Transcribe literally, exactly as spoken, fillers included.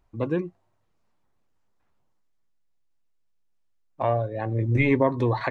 بدل. اه يعني دي برضو